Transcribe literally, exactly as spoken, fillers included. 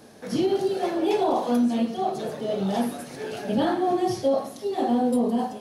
じゅうにばんでの販売となっております。番号なしと好きな番号が